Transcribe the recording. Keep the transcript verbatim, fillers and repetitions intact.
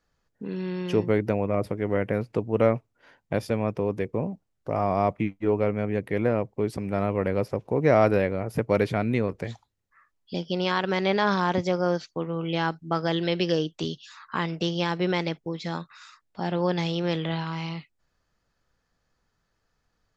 चुप हम्म। एकदम उदास होके बैठे हैं तो पूरा ऐसे मत हो देखो। तो आ, आप ही हो घर में अभी अकेले, आपको ही समझाना पड़ेगा सबको कि आ जाएगा, ऐसे परेशान नहीं होते। लेकिन यार मैंने ना हर जगह उसको ढूंढ लिया, बगल में भी गई थी, आंटी के यहाँ भी मैंने पूछा, पर वो नहीं मिल रहा है।